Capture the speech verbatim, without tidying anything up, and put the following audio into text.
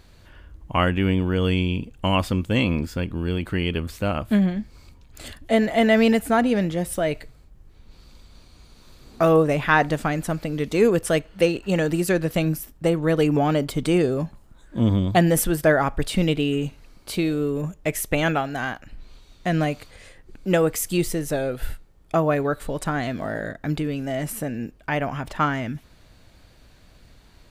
are doing really awesome things, like really creative stuff. Mm-hmm. And and I mean, it's not even just like, oh, they had to find something to do. It's like they, you know, these are the things they really wanted to do. Mm-hmm. And this was their opportunity to expand on that. And like, no excuses of, oh, I work full time or I'm doing this and I don't have time.